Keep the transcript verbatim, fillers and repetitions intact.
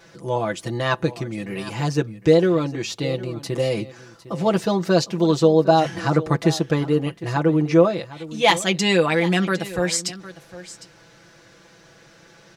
large, the Napa community, has a better understanding today of what a film festival is all about and how to participate in it and how to enjoy it. Yes, I do. I remember the first...